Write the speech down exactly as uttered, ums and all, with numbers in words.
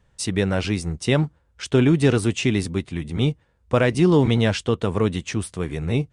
себе на жизнь тем, что люди разучились быть людьми, породило у меня что-то вроде чувства вины,